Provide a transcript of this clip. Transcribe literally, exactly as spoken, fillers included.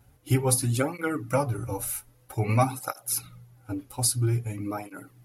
He was the younger brother of Phommathat and possibly a miner.